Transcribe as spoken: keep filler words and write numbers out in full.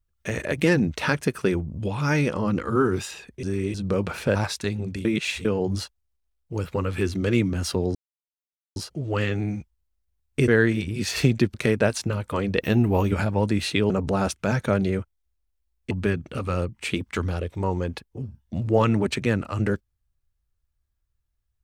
again, tactically, why on earth is Boba Fett blasting the shields with one of his many missiles when it's very easy to, okay, that's not going to end well. You have all these shields and a blast back on you. A bit of a cheap, dramatic moment. One which, again, under